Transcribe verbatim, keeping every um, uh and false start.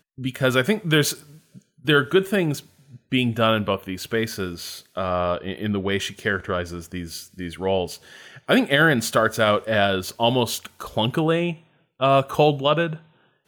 because I think there's there are good things being done in both of these spaces uh, in, in the way she characterizes these these roles. I think Aaron starts out as almost clunkily uh, cold-blooded